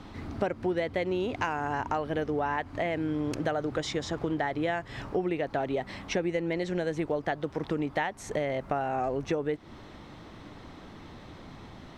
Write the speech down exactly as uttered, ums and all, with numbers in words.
per poder tenir eh, el graduat eh, de l'educació secundària obligatòria. Això, evidentment, és una desigualtat d'oportunitats eh, pel jove.